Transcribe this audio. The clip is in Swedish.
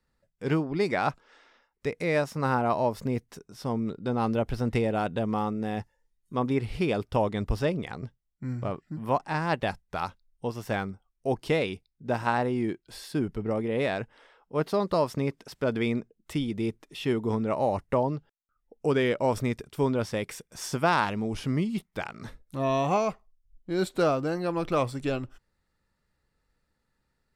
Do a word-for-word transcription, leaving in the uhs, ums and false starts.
roliga. Det är såna här avsnitt som den andra presenterar där man, man blir helt tagen på sängen. Mm. Bara, vad är detta? Och så sen, okej, okay, det här är ju superbra grejer. Och ett sånt avsnitt spelade vi in tidigt tjugo arton. Och det är avsnitt tvåhundrasex, svärmorsmyten. Jaha, just det, den gamla klassikern.